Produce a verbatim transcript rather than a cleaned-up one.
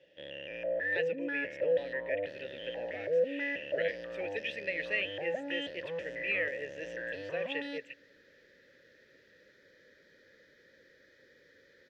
As a movie, it's no longer good because it doesn't fit that box. Right. So it's interesting that you're saying, is this its premiere? Is this its inception? It's